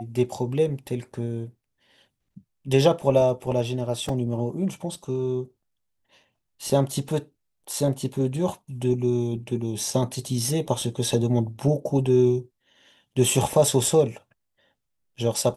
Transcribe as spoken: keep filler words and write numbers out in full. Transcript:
des problèmes tels que déjà pour la pour la génération numéro une, je pense que c'est un petit peu c'est un petit peu dur de le de le synthétiser parce que ça demande beaucoup de de surface au sol. Genre ça